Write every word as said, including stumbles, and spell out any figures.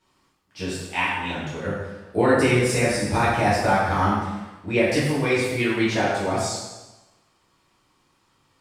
just at me on Twitter, or david sampson podcast dot com. We have different ways for you to reach out to us.